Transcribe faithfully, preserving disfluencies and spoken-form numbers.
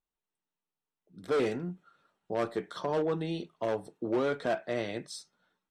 Then, like a colony of worker ants,